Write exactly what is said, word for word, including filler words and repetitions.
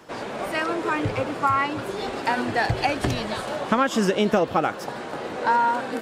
seven point eight five and eighteen. How much is the Intel product? Uh,